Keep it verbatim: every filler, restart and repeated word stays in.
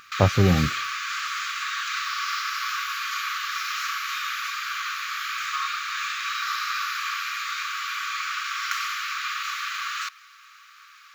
Passo longe.